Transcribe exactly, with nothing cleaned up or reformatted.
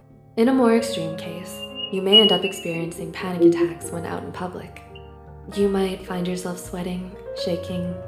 In a more extreme case, you may end up experiencing panic attacks when out in public. You might find yourself sweating, shaking,